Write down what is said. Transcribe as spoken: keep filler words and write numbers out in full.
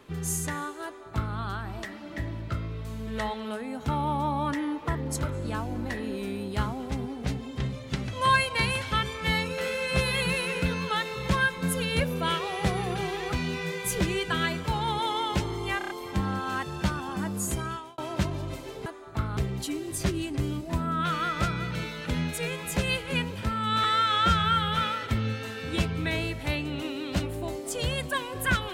失敗浪裏看不出有未有，愛你恨你問君知否，似大江一發不收，不白轉千彎轉千灘，亦未平復始終爭。